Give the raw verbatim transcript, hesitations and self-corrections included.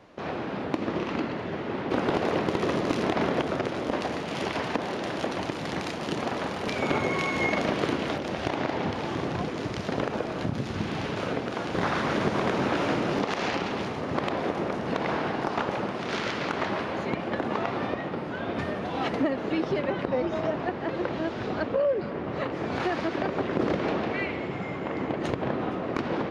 Vliegje weg geweest.